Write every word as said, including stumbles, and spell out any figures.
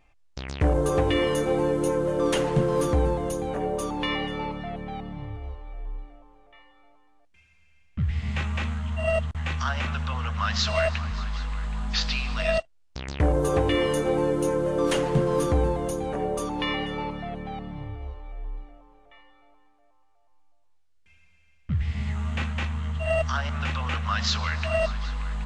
I am the bone of my sword. Steel is. I am the bone of my sword.